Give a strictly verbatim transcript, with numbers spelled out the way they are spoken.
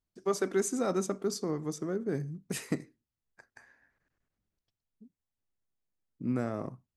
Se você precisar dessa pessoa, você vai ver. Não.